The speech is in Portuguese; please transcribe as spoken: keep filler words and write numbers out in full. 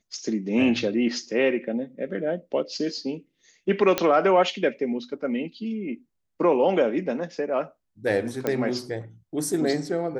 estridente ali, histérica, né? É verdade, pode ser sim. E por outro lado, eu acho que deve ter música também que prolonga a vida, né? Será? Deve, você tem mais... música. O silêncio é uma